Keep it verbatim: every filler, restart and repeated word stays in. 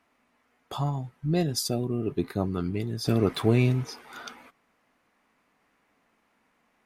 Paul, Minnesota to become the Minnesota Twins.